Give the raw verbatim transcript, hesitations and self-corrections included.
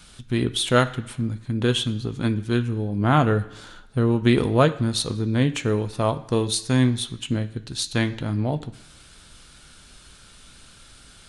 to be abstracted from the conditions of individual matter, there will be a likeness of the nature without those things which make it distinct and multiple.